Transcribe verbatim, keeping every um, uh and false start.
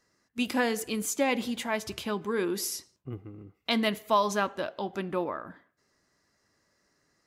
Because instead he tries to kill Bruce mm-hmm. and then falls out the open door.